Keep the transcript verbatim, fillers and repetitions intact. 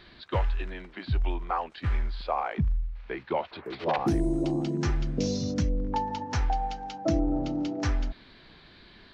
It's got an invisible mountain inside. They got to climb.